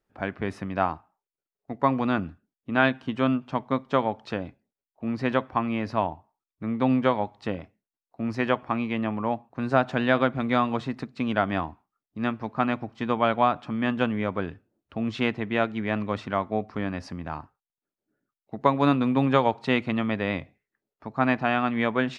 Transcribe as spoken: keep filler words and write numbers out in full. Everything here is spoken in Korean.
발표했습니다. 국방부는 이날 기존 적극적 억제, 공세적 방위에서 능동적 억제, 공세적 방위 개념으로 군사 전략을 변경한 것이 특징이라며 이는 북한의 국지 도발과 전면전 위협을 동시에 대비하기 위한 것이라고 부연했습니다. 국방부는 능동적 억제의 개념에 대해 북한의 다양한 위협을